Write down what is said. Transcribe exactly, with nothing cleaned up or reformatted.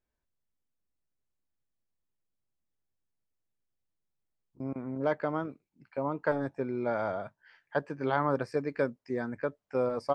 إمم، لأ كمان كمان كانت ال حتّة الحياة المدرسية دي كانت يعني كانت